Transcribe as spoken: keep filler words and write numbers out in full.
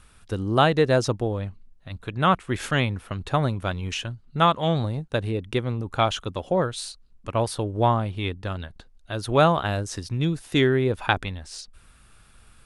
delighted as a boy, and could not refrain from telling Vanyusha not only that he had given Lukashka the horse, but also why he had done it, as well as his new theory of happiness.